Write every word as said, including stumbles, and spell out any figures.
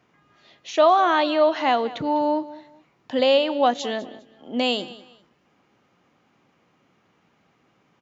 So uh, you have to play what's name.